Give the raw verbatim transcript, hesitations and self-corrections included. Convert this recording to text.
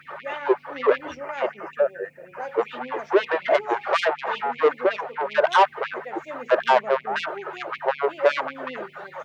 Я не, не вижу разницы в этом, да, то есть у меня что-то было, у других было что-то не так, хотя все мы сидим в одном круге, и это не имеет значения.